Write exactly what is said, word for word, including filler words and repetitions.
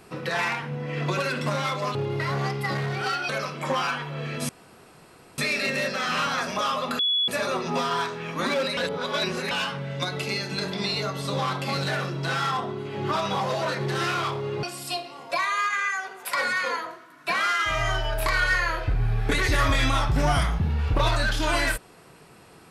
Die, but it's problem. Let them cry. See it in the eyes, mama. Tell them why. Really, my kids lift me up so I can't let them down. I'ma hold it down. Sit downtown, downtown. Bitch, I'm in my prime. Bought the twins.